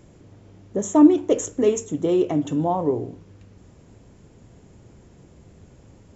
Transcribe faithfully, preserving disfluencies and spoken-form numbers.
the summit takes place today and tomorrow